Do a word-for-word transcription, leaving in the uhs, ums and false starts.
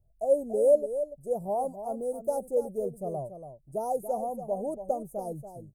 एहि लेल जे हम अमेरिका चलि गेल छलहुँ, जाहि से हम बहुत तमसायल छी।